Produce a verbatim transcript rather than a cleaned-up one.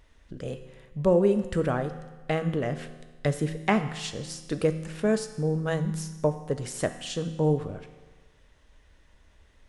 Lay, bowing to right and left as if anxious to get the first moments of the reception over.